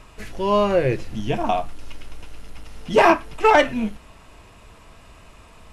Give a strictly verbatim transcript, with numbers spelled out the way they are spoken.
Freud. Ja. Ja, grinden.